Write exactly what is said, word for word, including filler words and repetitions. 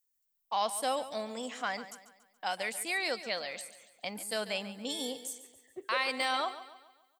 also only hunt other serial killers. And so they meet. I know.